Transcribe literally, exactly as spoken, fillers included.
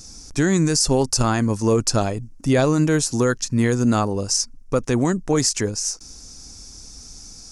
During this whole time of low tide, the islanders lurked near the Nautilus, but they weren't boisterous.